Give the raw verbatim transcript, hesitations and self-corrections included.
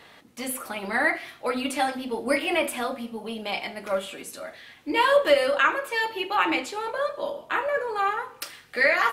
disclaimer, or you telling people, we're gonna tell people we met in the grocery store. No, boo, I'm gonna tell people I met you on Bumble. I'm not gonna lie. Girl, I